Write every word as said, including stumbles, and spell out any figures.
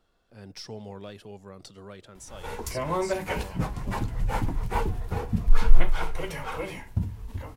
and throw more light over onto the right hand side. Come on back. Put it down, put it here. Go.